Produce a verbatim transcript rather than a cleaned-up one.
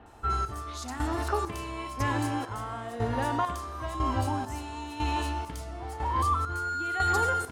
Jakobiten, alle machen Musik.